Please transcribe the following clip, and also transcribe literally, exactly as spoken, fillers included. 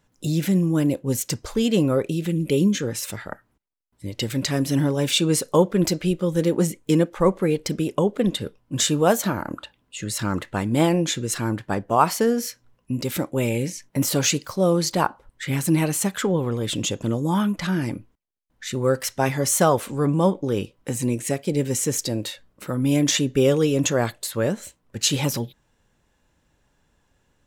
even when it was depleting or even dangerous for her. And at different times in her life, she was open to people that it was inappropriate to be open to. And she was harmed. She was harmed by men. She was harmed by bosses in different ways. And so she closed up. She hasn't had a sexual relationship in a long time. She works by herself remotely as an executive assistant for a man she barely interacts with, but she has a